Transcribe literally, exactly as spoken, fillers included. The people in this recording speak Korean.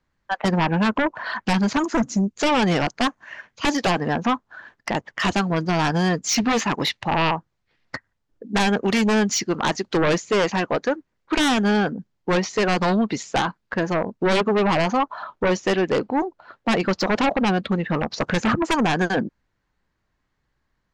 한테도 말을 하고 나는 상상 진짜 많이 해봤다. 사지도 않으면서. 그러니까 가장 먼저 나는 집을 사고 싶어. 나는 우리는 지금 아직도 월세에 살거든. 프라하는 월세가 너무 비싸. 그래서 월급을 받아서 월세를 내고 막 이것저것 하고 나면 돈이 별로 없어. 그래서 항상 나는